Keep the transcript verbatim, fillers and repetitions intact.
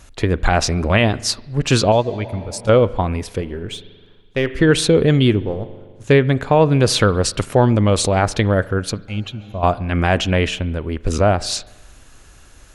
To the passing glance, which is all that we can bestow upon these figures, they appear so immutable that they have been called into service to form the most lasting records of ancient thought and imagination that we possess.